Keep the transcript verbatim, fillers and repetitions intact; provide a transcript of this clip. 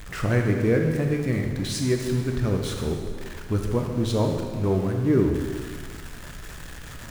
Try it again and again to see it through the telescope, with what result no one knew.